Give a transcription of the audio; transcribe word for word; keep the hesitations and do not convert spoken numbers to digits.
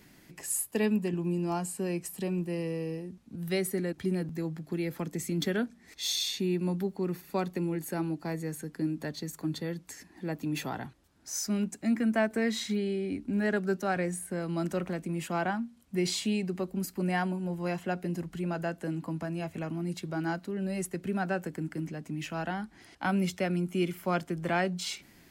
Extrem de luminoasă, extrem de veselă, plină de o bucurie foarte sinceră și mă bucur foarte mult să am ocazia să cânt acest concert la Timișoara. Sunt încântată și nerăbdătoare să mă întorc la Timișoara, deși, după cum spuneam, mă voi afla pentru prima dată în compania Filarmonicii Banatul. Nu este prima dată când cânt la Timișoara. Am niște amintiri foarte dragi